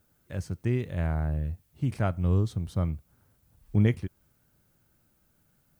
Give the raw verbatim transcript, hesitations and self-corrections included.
Altså, det er helt klart noget, som sådan unægteligt